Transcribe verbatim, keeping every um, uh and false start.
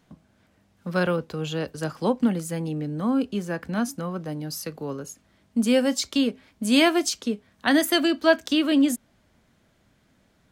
Ворота уже захлопнулись за ними, но из окна снова донесся голос. «Девочки, девочки, а носовые платки вы не